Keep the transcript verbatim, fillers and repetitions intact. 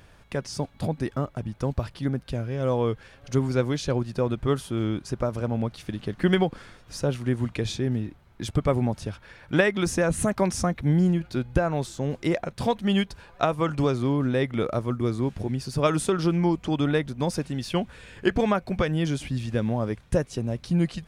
quatre cent trente et un habitants par kilomètre carré. Alors euh, je dois vous avouer, chers auditeurs de Pulse, euh, c'est pas vraiment moi qui fais les calculs, mais bon, ça je voulais vous le cacher, mais je peux pas vous mentir. L'Aigle, c'est à cinquante-cinq minutes d'Alençon et à trente minutes à vol d'oiseau. L'Aigle à vol d'oiseau, promis, ce sera le seul jeu de mots autour de l'Aigle dans cette émission. Et pour m'accompagner, je suis évidemment avec Tatiana qui ne quitte